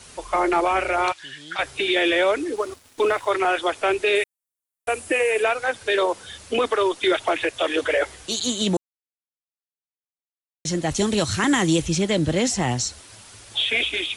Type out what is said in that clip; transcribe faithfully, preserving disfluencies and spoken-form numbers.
Navarra, uh-huh. Castilla y León, y bueno, unas jornadas bastante, bastante largas, pero muy productivas para el sector, yo creo. Y, y, y... presentación riojana, diecisiete empresas. Sí, sí, sí.